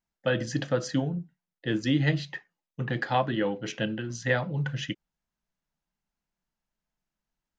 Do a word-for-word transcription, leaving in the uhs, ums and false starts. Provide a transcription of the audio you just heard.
weil die Situation der Seehecht- und der Kabeljau-Bestände sehr unterschiedlich ist.